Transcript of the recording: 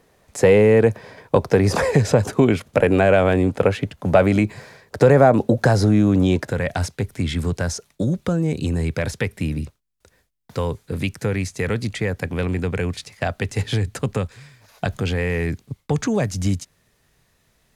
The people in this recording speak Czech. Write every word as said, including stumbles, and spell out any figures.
dcér, o ktorých sme sa tu už pred nahrávaním trošičku bavili, ktoré vám ukazujú niektoré aspekty života z úplne inej perspektívy. To vy, ktorí ste rodičia, tak veľmi dobre určite chápete, že toto akože počúvať deti